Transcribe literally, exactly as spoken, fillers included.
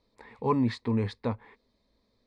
onnistuneesta